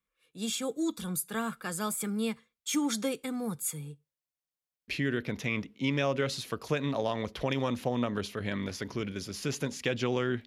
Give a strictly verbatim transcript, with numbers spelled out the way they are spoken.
Еще утром страх казался мне чуждой эмоцией. Computer contained email addresses for Clinton along with twenty-one phone numbers for him. This included his assistant scheduler,